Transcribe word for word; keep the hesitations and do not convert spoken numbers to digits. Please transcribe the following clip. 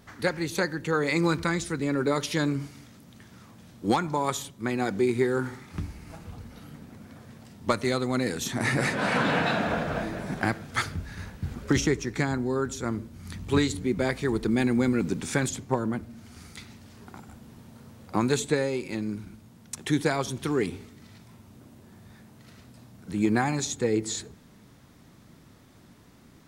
Deputy Secretary England, thanks for the introduction. One boss may not be here, but the other one is. I appreciate your kind words. I'm pleased to be back here with the men and women of the Defense Department. On this day in two thousand three, the United States